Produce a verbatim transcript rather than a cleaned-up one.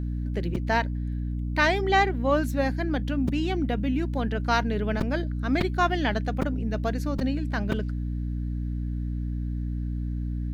தெரிவித்தார். Daimler, Volkswagen மற்றும் B M W போன்ற கார் நிறுவனங்கள் அமெரிக்காவில் நடத்தப்படும் இந்த பரிசோதனையில் தங்களுக்கு